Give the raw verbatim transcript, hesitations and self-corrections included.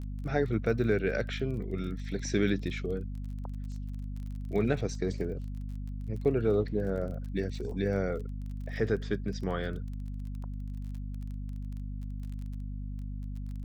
أهم حاجة في البادل الرياكشن والفلكسبيليتي شوية، والنفس كده كده. يعني كل الرياضات ليها ليها ف... ليها حتت فتنس معينة.